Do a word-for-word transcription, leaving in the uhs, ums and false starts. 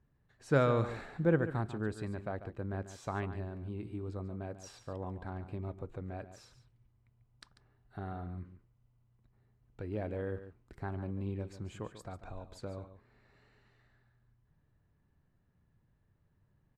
So, a bit of a controversy in the fact that the Mets signed him. He he was on the Mets for a long time, came up with the Mets. Um, but yeah, they're kind of in need of some shortstop help. So